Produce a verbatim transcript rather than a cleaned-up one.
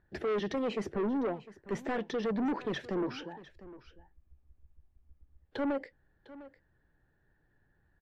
Twoje życzenie się spełniło, wystarczy, że dmuchniesz w te muszle. Tomek